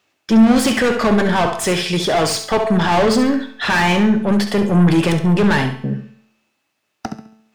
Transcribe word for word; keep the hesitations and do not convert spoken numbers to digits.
Die Musiker kommen hauptsächlich aus Poppenhausen, Hain und den umliegenden Gemeinden.